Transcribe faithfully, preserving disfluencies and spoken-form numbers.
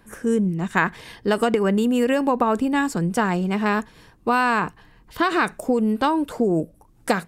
ขึ้นนะคะแล้วก็เดี๋ยววันนี้มีเรื่องเบาๆที่น่าสนใจนะคะว่าถ้าหากคุณต้องถูกกัก